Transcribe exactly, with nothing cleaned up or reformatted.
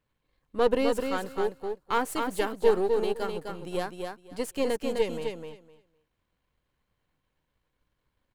مبریز خان کو آصف جاہ کو روکنے کا حکم دیا، جس کے نتیجے میں